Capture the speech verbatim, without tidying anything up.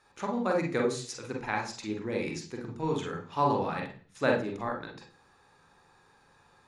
Troubled by the ghosts of the past he had raised, the composer, hollow-eyed, fled the apartment.